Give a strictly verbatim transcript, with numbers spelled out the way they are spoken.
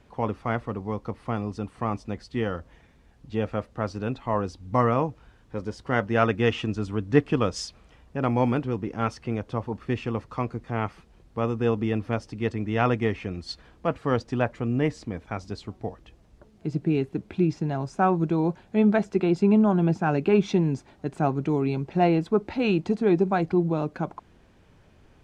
qualify for the World Cup finals in France next year. J F F President Horace Burrell has described the allegations as ridiculous. In a moment, we'll be asking a top official of CONCACAF whether they'll be investigating the allegations. But first, Electra Naismith has this report. It appears that police in El Salvador are investigating anonymous allegations that Salvadorian players were paid to throw the vital World Cup